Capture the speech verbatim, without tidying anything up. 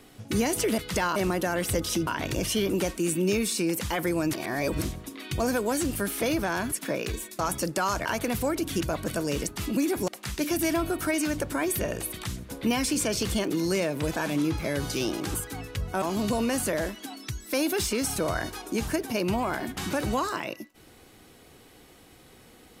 Yesterday, and my daughter said she'd buy if she didn't get these new shoes everyone's wearing. Well, if it wasn't for Fava, it's crazy. Lost a daughter. I can afford to keep up with the latest. We'd have lost because they don't go crazy with the prices. Now she says she can't live without a new pair of jeans. Oh, we'll miss her. Fava Shoe Store. You could pay more, but why?